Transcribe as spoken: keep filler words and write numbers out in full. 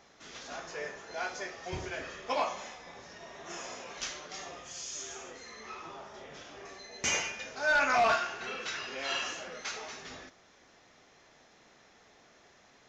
That's it. That's it. Confident. Come on. And on. Yes.